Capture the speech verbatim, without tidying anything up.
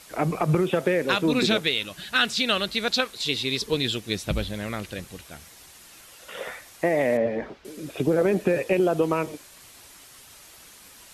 A, a bruciapelo. A subito. bruciapelo. Anzi no, non ti facciamo... Sì, ci rispondi su questa, poi ce n'è un'altra importante. Eh, sicuramente è la domanda